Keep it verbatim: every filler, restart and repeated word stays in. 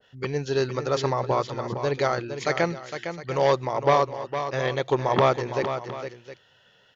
بننزل المدرسة مع بعض، لما بنرجع السكن بنقعد مع بعض، آه، ناكل مع بعض، نذاكر.